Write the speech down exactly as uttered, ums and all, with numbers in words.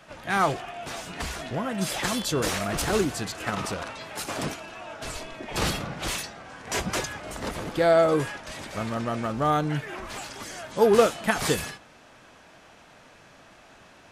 Ow! Why aren't you countering when I tell you to counter? There we go. Run, run, run, run, run. Oh, look, Captain.